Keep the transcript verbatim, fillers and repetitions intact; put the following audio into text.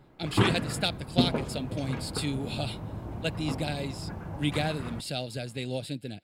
I'm sure you had to stop the clock at some points to uh, let these guys regather themselves as they lost internet.